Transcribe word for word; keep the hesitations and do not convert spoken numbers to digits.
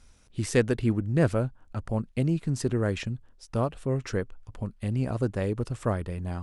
He said that he would never, upon any consideration, start for a trip upon any other day but a Friday now.